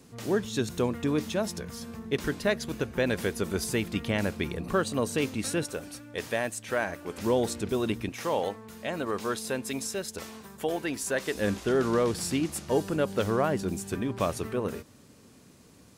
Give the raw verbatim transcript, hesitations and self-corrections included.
Words just don't do it justice. It protects with the benefits of the safety canopy and personal safety systems, advanced track with roll stability control, and the reverse sensing system. Folding second and third row seats open up the horizons to new possibilities.